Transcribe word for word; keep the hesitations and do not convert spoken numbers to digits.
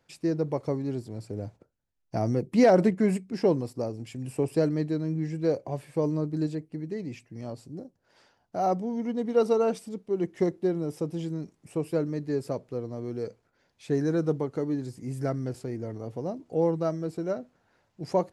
diye de bakabiliriz mesela. Yani bir yerde gözükmüş olması lazım. Şimdi sosyal medyanın gücü de hafife alınabilecek gibi değil iş dünyasında. Ha, bu ürünü biraz araştırıp böyle köklerine, satıcının sosyal medya hesaplarına böyle şeylere de bakabiliriz. İzlenme sayılarına falan. Oradan mesela ufak